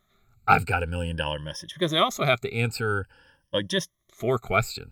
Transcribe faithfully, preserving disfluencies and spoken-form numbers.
I've got a million dollar message, because I also have to answer like just four questions.